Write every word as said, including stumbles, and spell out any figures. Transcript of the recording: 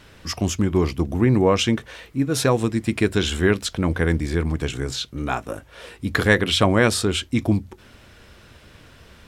os consumidores do greenwashing e da selva de etiquetas verdes que não querem dizer muitas vezes nada. E que regras são essas e como...